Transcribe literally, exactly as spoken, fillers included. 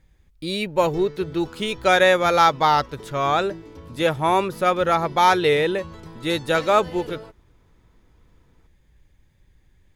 ई बहुत दुखी करयवला बात छल जे हम सब रहबा लेल जे जगह बुक